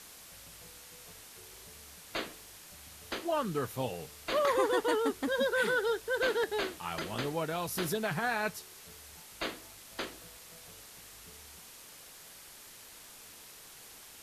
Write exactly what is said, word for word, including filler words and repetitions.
Wonderful. I wonder what else is in a hat.